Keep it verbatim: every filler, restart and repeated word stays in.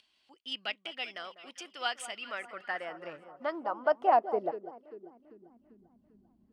ಈ ಬಟ್ಟೆಗಳನ್ನ ಉಚಿತವಾಗಿ ಸರಿ ಮಾಡ್ಕೊಡ್ತಾರೆ ಅಂದ್ರೆ ನಂಗೆ ನಂಬಕ್ಕೆ ಆಗ್ತಿಲ್ಲ.